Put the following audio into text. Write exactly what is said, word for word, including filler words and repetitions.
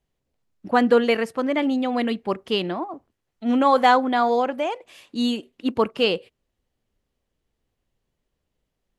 Cuando le responden al niño, bueno, ¿y por qué, no? Uno da una orden y, ¿y por qué?